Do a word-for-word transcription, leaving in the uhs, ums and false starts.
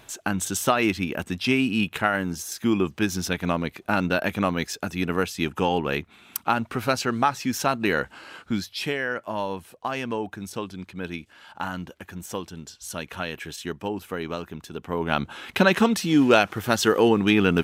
and Society at the J E Cairns School of Business Economic and uh, Economics at the University of Galway, and Professor Matthew Sadlier, who's chair of I M O Consultant Committee and a consultant psychiatrist. You're both very welcome to the programme. Can I come to you, uh, Professor Owen Whelan,